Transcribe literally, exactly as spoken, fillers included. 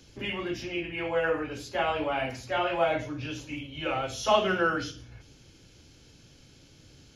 People that you need to be aware of are the scallywags. Scallywags were just the uh, Southerners